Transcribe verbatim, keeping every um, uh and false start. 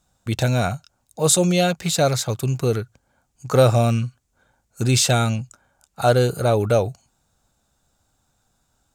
बिथाङा असमिया फीसार सावथुनफोर ग्रहण, रिशांग आरो राउडआव